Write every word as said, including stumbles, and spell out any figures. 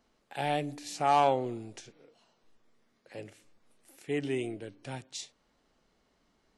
and sound and feeling the touch